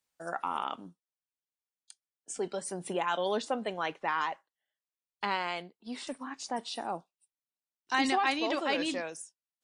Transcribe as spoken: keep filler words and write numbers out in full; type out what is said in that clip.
um, Sleepless in Seattle or something like that. And you should watch that show. I know. I need to, I need, shows.